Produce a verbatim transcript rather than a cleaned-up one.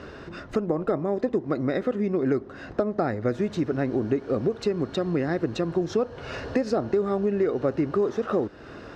Phân bón Cà Mau tiếp tục mạnh mẽ phát huy nội lực, tăng tải và duy trì vận hành ổn định ở mức trên một trăm mười hai phần trăm công suất, tiết giảm tiêu hao nguyên liệu và tìm cơ hội xuất khẩu.